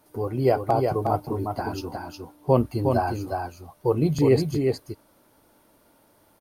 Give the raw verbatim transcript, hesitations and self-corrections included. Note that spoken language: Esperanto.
por lia patro maturitaĵo, hontindaĵo, por li ĝi estis